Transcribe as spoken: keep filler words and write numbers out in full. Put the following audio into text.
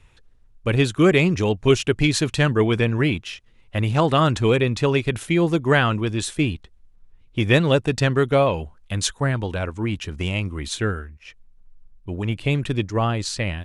But his good angel pushed a piece of timber within reach, and he held on to it until he could feel the ground with his feet. He then let the timber go and scrambled out of reach of the angry surge. But when he came to the dry sand,